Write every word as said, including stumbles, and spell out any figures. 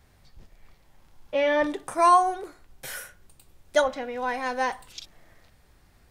And Chrome, pff, don't tell me why I have that.